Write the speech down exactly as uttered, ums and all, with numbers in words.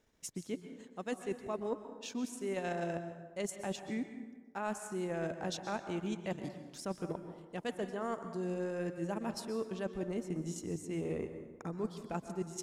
expliquer. En fait, c'est trois mots. Shu, c'est euh, S H U, A, c'est euh, H A et Ri, R I, tout simplement. Et en fait, ça vient de, des arts martiaux japonais. C'est, une, c'est un mot qui fait partie des disciplines